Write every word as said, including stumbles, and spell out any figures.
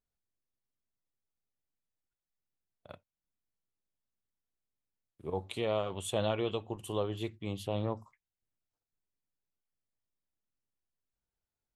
Yok ya, bu senaryoda kurtulabilecek bir insan yok.